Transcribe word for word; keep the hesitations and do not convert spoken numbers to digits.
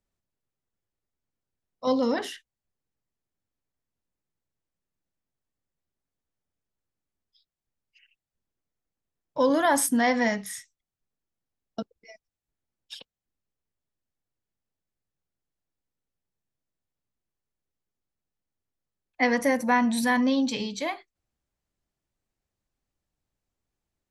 Olur. Olur aslında, evet. Evet evet, ben düzenleyince iyice.